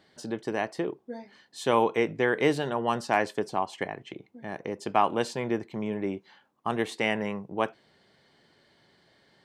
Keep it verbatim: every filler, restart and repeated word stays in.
sensitive to that too. Right. So it, there isn't a one-size-fits-all strategy. Right. Uh, it's about listening to the community, understanding what